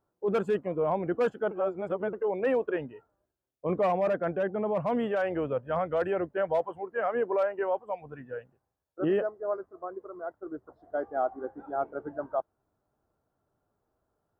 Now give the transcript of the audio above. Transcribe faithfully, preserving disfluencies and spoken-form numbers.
उधर से क्यों? तो हम रिक्वेस्ट करते हैं समय तक वो नहीं उतरेंगे, उनका हमारा कॉन्टैक्ट नंबर, हम ही जाएंगे उधर जहाँ गाड़ियाँ रुकते हैं, वापस मुड़ते हैं, हम ही बुलाएंगे वापस, हम उधर ही जाएंगे। ये के हवाले से बांदीपुरा में अक्सर भी सब शिकायतें आती रहती है, यहाँ ट्रैफिक जाम का